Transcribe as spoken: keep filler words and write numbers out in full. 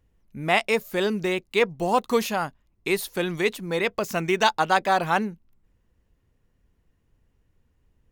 ਮੈਂ ਇਹ ਫ਼ਿਲਮ ਦੇਖ ਕੇ ਬਹੁਤ ਖੁਸ਼ ਹਾਂ। ਇਸ ਫ਼ਿਲਮ ਵਿੱਚ ਮੇਰੇ ਪਸੰਦੀਦਾ ਅਦਾਕਾਰ ਹਨ।